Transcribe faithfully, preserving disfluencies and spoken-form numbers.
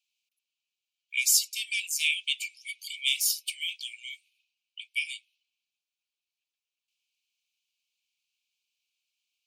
La cité Malesherbes est une voie privée située dans le de Paris.